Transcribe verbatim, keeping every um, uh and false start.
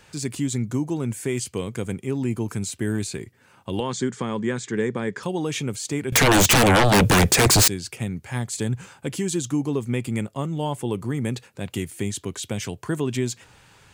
is accusing Google and Facebook of an illegal conspiracy. A lawsuit filed yesterday by a coalition of state attorneys general led by Texas's Ken Paxton accuses Google of making an unlawful agreement that gave Facebook special privileges